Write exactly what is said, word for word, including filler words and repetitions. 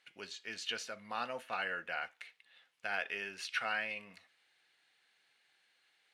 was is just a mono fire deck that is trying